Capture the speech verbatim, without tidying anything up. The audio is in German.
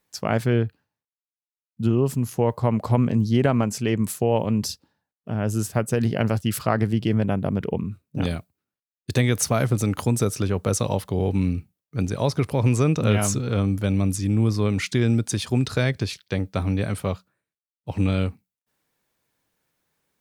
Zweifel dürfen vorkommen, kommen in jedermanns Leben vor und äh, es ist tatsächlich einfach die Frage, wie gehen wir dann damit um? Ja. ja. Ich denke, Zweifel sind grundsätzlich auch besser aufgehoben, wenn sie ausgesprochen sind, als ja. ähm, wenn man sie nur so im Stillen mit sich rumträgt. Ich denke, da haben die einfach auch eine